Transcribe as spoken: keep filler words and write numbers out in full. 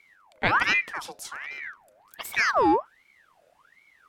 Position. Es haben